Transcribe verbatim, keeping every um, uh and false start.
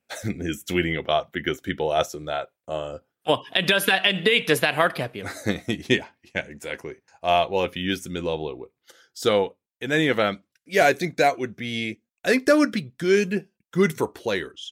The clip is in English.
is tweeting about because people asked him that. Uh, well, and does that, and Nate, does that hard cap you? yeah, yeah, exactly. Uh, well, if you use the mid-level, it would. So in any event, yeah, I think that would be, I think that would be good, good for players.